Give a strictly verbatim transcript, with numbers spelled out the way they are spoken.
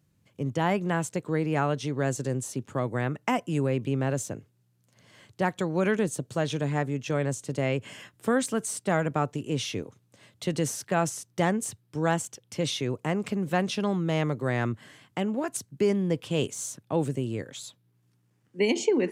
in Diagnostic Radiology Residency Program at U A B Medicine. Doctor Woodard, it's a pleasure to have you join us today. First, let's start about the issue to discuss dense breast tissue and conventional mammogram and what's been the case over the years. The issue with